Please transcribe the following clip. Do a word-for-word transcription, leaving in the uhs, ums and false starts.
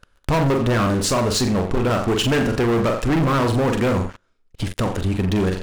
Tom looked down and saw the signal put up, which meant that there were but three miles more to go. He felt that he could do it.